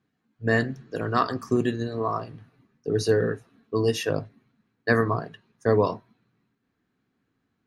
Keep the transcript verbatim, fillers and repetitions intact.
Men that are not included in the line, the reserve, militia, never mind, farewell.